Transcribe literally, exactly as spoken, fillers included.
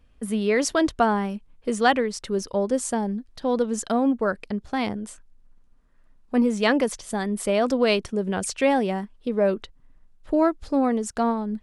As the years went by, his letters to his oldest son told of his own work and plans. When his youngest son sailed away to live in Australia, he wrote, "Poor Plorn is gone.